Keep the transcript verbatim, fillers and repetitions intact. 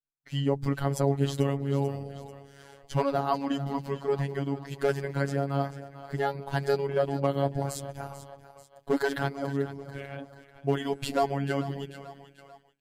귀 옆을 감싸고 계시더라고요. 저는 아무리 무릎을 끌어당겨도 귀까지는 가지 않아 그냥 관자놀이라도 막아보았습니다. 거기까지 갔네요. 머리로 피가 몰려 눈이